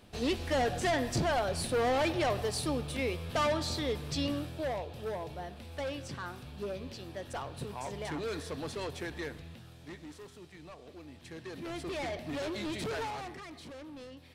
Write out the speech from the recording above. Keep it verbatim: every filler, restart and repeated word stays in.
一个政策所有的数据都是经过我们非常严谨的找出资料。请问什么时候缺电？你你说数据，那我问你缺电的数据，缺电，你你去问问看全民。